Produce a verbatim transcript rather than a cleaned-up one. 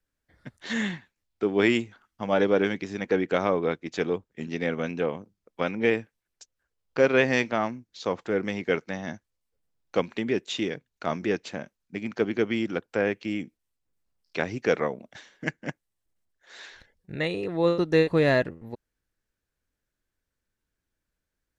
तो वही, हमारे बारे में किसी ने कभी कहा होगा कि चलो इंजीनियर बन जाओ, बन गए। कर रहे हैं काम, सॉफ्टवेयर में ही करते हैं। कंपनी भी अच्छी है, काम भी अच्छा है, लेकिन कभी कभी लगता है कि क्या ही कर रहा हूँ मैं। नहीं वो तो देखो यार, वो